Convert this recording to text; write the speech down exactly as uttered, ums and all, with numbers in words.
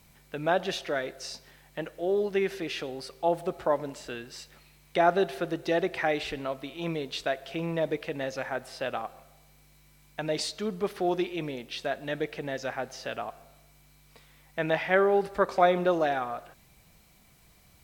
The magistrates and all the officials of the provinces gathered for the dedication of the image that King Nebuchadnezzar had set up. And they stood before the image that Nebuchadnezzar had set up. And the herald proclaimed aloud,